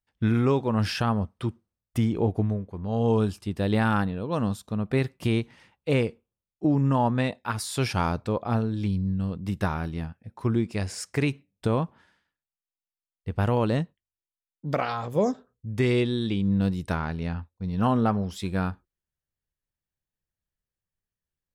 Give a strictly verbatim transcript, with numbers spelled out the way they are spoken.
lo conosciamo tutti o comunque molti italiani lo conoscono perché è un nome associato all'inno d'Italia. È colui che ha scritto le parole bravo dell'inno d'Italia, quindi non la musica.